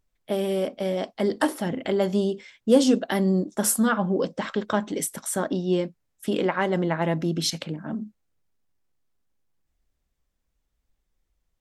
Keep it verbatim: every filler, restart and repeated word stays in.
الأثر الذي يجب أن تصنعه التحقيقات الاستقصائية في العالم العربي بشكل عام.